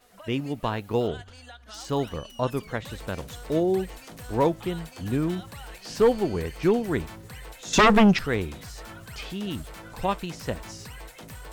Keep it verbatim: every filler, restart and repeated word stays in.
They will buy gold, silver, other precious metals, old, broken, new, silverware, jewelry, serving trays, tea, coffee sets,